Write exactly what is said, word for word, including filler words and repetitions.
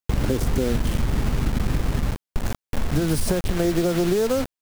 Restante. dezessete e meio de gasolina.